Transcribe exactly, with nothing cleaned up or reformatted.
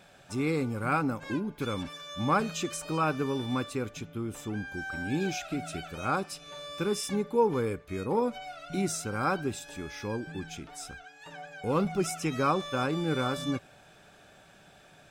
День рано утром мальчик складывал в матерчатую сумку книжки, тетрадь, тростниковое перо и с радостью шел учиться. Он постигал тайны разных